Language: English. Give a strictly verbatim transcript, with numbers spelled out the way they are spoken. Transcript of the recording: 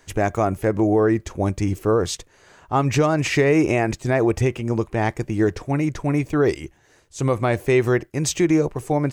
back on February twenty-first. I'm John Shea, and tonight we're taking a look back at the year twenty twenty-three. Some of my favorite in-studio performances